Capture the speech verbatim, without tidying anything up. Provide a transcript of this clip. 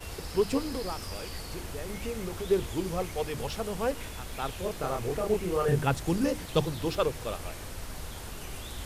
প্রচন্ড রাগ হয় যে ব্যাংকের লোকেদের ভুলভাল পদে বসানো হয় আর তারপর তারা মোটামুটি মানের কাজ করলে তখন দোষারোপ করা হয়।